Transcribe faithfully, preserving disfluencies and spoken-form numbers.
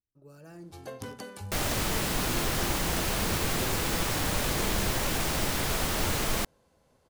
gwa langi